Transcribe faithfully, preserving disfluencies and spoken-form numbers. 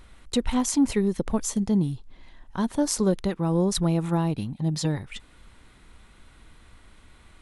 After passing through the Porte Saint-Denis, Athos looked at Raoul's way of riding and observed,